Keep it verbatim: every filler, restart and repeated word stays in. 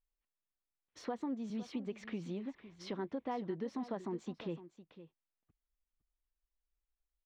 soixante-dix-huit suites exclusives, sur un total de deux cent soixante-six clés.